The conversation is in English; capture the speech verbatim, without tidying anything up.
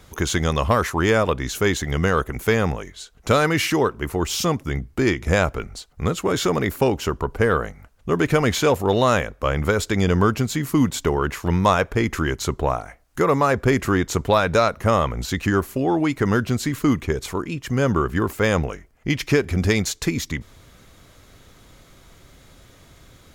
focusing on the harsh realities facing American families. Time is short before something big happens, and that's why so many folks are preparing. They're becoming self-reliant by investing in emergency food storage from My Patriot Supply. Go to my patriot supply dot com and secure four-week emergency food kits for each member of your family. Each kit contains tasty